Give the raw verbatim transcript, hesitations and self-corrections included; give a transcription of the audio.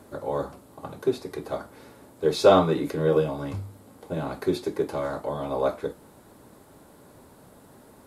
or on acoustic guitar. There's some that you can really only play on acoustic guitar or on electric.